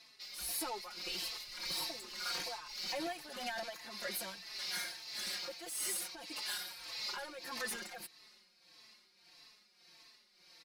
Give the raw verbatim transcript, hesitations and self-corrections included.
so bumpy. Holy crap. I like living out of my comfort zone. But this is like out of my comfort zone every